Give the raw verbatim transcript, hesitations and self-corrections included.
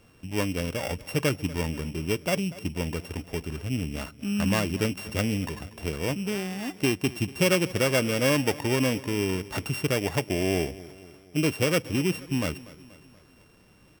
기부한 게 아니라 업체가 기부한 건데 왜 딸이 기부한 것처럼 보도를 했느냐. 음. 아마 이런 주장인 것 같아요. 네. 이제 그 디테일하게 들어가면은 뭐 그거는 그 다큐시라고 하고, 근데 제가 드리고 싶은 말씀,